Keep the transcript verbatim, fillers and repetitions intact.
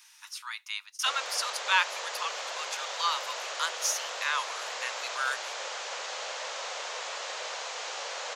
That's right, David. Some episodes back, we were talking about your love of the unseen hour, and we were